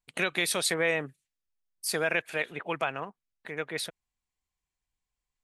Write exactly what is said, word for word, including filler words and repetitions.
Creo que eso se ve, se ve, refle- disculpa, ¿no? Creo que eso